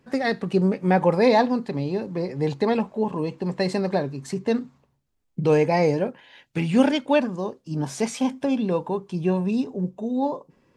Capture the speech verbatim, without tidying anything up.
Porque me me acordé de algo entre medio de- del tema de los cubos Rubik. Tú me estás diciendo, claro, que existen dodecaedros, pero yo recuerdo, y no sé si estoy loco, que yo vi un cubo